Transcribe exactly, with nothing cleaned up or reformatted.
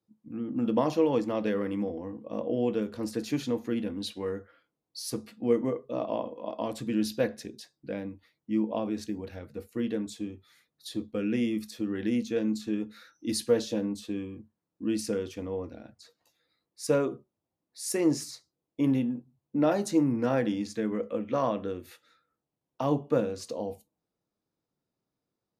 the martial law is not there anymore. Uh, all the constitutional freedoms were, were, were uh, are, are to be respected. Then you obviously would have the freedom to to believe, to religion, to expression, to research, and all that. So since in the nineteen nineties, there were a lot of outbursts of